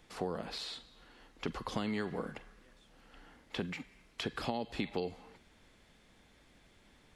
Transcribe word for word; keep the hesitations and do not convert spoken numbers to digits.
for us to proclaim your word, to to call people